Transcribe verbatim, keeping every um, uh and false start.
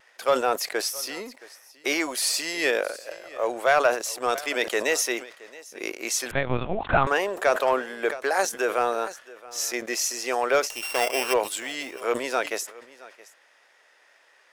contrôle d'Anticosti et aussi euh, a ouvert la cimenterie mécaniste. Et, et, et Sylvain Vaudreau, quand même, quand on le place devant ces décisions-là qui sont aujourd'hui remises en question,